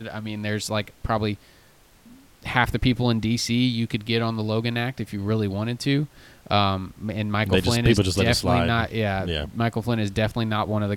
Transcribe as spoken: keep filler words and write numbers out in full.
I mean, there's like probably half the people in D C you could get on the Logan Act if you really wanted to. Um, and Michael just, Flynn is definitely not. Yeah, yeah, Michael Flynn is definitely not one of the